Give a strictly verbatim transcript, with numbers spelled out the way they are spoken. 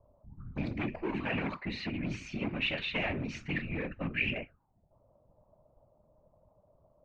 Il découvre alors que celui-ci recherchait un mystérieux objet.